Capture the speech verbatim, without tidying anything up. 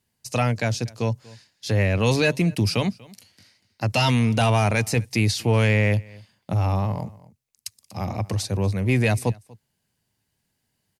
stránka, všetko, že je rozliatým tušom a tam dáva recepty svoje a, a proste rôzne videá, fot,